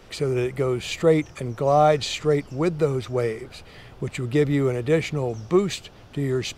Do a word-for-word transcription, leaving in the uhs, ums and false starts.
so that it goes straight and glides straight with those waves, which will give you an additional boost to your speed.